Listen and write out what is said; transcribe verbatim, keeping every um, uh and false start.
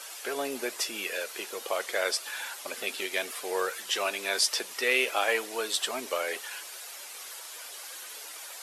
Spilling the Tea at Pico Podcast. I want to thank you again for joining us. Today I was joined by